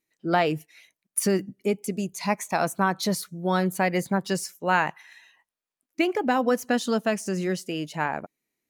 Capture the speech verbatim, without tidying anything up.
life, to it to be textile. It's not just one side. It's not just flat. Think about what special effects does your stage have?